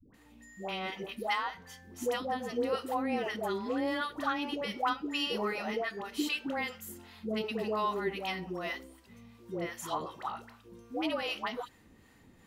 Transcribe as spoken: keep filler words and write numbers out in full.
And if that still doesn't do it for you and it's a little tiny bit bumpy or you end up with sheet prints, then you can go over it again with this hollow block. Anyway, I hope